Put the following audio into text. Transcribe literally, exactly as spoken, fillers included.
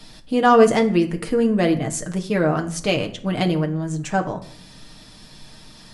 He had always envied the cooing readiness of the hero on the stage when anyone was in trouble.